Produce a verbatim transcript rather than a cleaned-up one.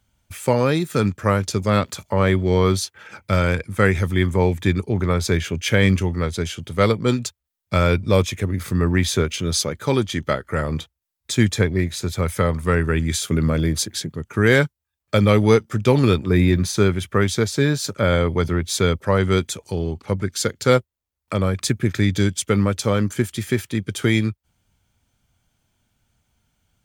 five, and prior to that I was uh, very heavily involved in organizational change, organizational development, uh, largely coming from a research and a psychology background, two techniques that I found very, very useful in my Lean Six Sigma career. And I work predominantly in service processes, uh, whether it's uh, private or public sector, and I typically do spend my time fifty-fifty between